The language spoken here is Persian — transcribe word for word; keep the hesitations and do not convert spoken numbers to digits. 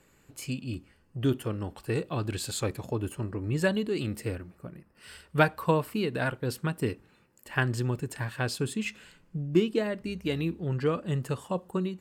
تی ای دو تا نقطه آدرس سایت خودتون رو میزنید و اینتر میکنید و کافیه در قسمت تنظیمات تخصصیش بگردید، یعنی اونجا انتخاب کنید